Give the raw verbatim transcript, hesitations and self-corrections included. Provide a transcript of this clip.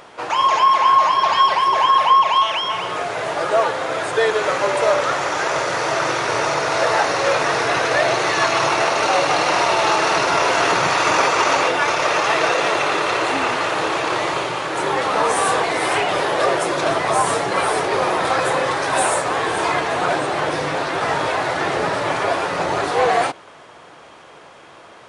I know. You stayed in the hotel.